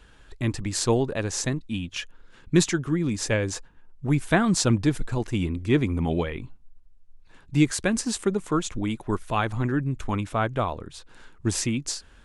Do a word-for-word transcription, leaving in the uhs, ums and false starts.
and to be sold at a cent each, Mister Greeley says, "We found some difficulty in giving them away." The expenses for the first week were five hundred twenty-five dollars. Receipts,